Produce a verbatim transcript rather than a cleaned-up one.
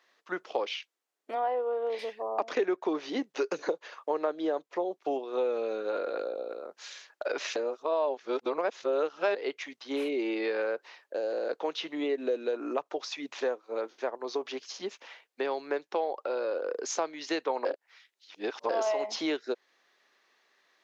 plus proche. Ouais, ouais, ouais, je vois. Après le Covid, on a mis un plan pour euh, faire, on veut, on aurait faire, étudier et euh, euh, continuer la, la, la poursuite vers, vers nos objectifs, mais en même temps euh, s'amuser dans le, ouais. sentir